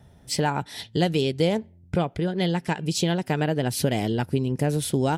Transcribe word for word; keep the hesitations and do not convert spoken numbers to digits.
se la, la vede proprio nella ca- vicino alla camera della sorella, quindi in casa sua